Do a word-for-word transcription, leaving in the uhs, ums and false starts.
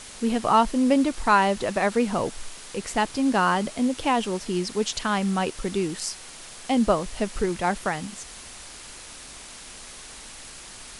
We have often been deprived of every hope, except in God and the casualties which time might produce, and both have proved our friends.